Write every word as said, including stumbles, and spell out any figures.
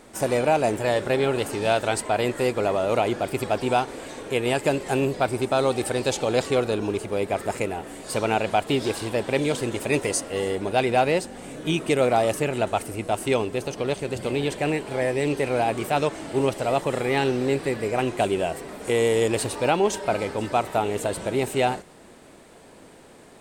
Celebra la entrega de premios de ciudad transparente, colaboradora y participativa, en el que han, han participado los diferentes colegios del municipio de Cartagena. Se van a repartir diecisiete premios en diferentes eh, modalidades y quiero agradecer la participación de estos colegios, de estos niños que han realmente realizado unos trabajos realmente de gran calidad. Eh, les esperamos para que compartan esa experiencia.